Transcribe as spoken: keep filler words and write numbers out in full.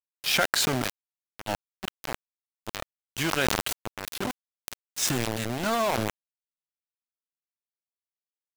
chaque semaine, durée de formation, c'est une énorme